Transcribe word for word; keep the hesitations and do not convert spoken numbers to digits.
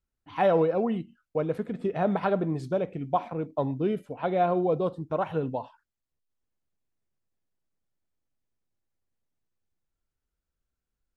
حيوي قوي، ولا فكره اهم حاجه بالنسبه لك البحر يبقى نظيف وحاجه هو دوت انت رايح للبحر؟